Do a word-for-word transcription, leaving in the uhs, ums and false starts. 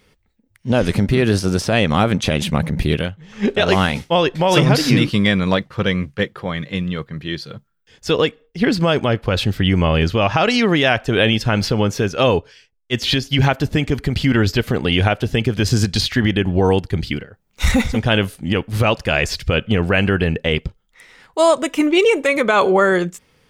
No, the computers are the same. I haven't changed my computer. They're yeah, like, lying. Molly, Molly how do you... sneaking in and like putting Bitcoin in your computer. So like, here's my, my question for you, Molly, as well. How do you react to any time someone says, oh, it's just you have to think of computers differently. You have to think of this as a distributed world computer. Some kind of, you know, Weltgeist, but, you know, rendered in ape. Well, the convenient thing about words